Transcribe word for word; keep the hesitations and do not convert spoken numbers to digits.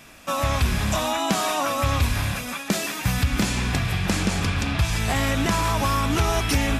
And now I'm looking